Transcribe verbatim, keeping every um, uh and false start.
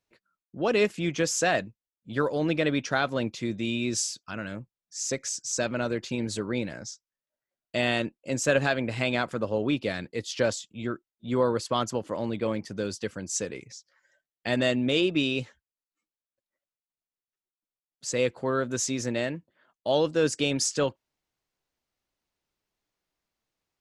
what if you just said, you're only going to be traveling to these, I don't know, six, seven other teams' arenas. And instead of having to hang out for the whole weekend, it's just you're, you are responsible for only going to those different cities. And then maybe, say a quarter of the season in, all of those games still